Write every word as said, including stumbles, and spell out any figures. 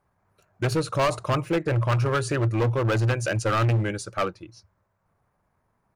This has caused conflict and controversy with local residents and surrounding municipalities.